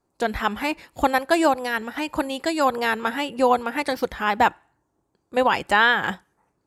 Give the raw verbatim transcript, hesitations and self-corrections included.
จนทำให้คนนั้นก็โยนงานมาให้คนนี้ก็โยนงานมาให้โยนมาให้จนสุดท้ายแบบไม่ไหวจ้า